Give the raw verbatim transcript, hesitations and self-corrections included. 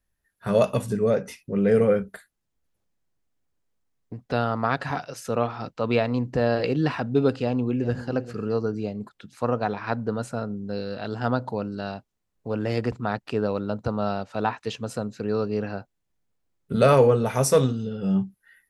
هوقف دلوقتي ولا ايه رأيك؟ انت معاك حق الصراحة. طب يعني انت ايه اللي حببك يعني وايه اللي دخلك في الرياضة دي؟ يعني كنت بتتفرج على حد مثلا آه، ألهمك، ولا ولا هي جت معاك كده، ولا انت ما فلحتش مثلا في رياضة غيرها؟ لا، هو اللي حصل